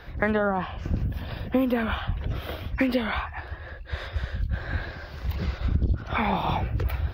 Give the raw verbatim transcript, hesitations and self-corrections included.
and the right, and the right, and the right. Oh.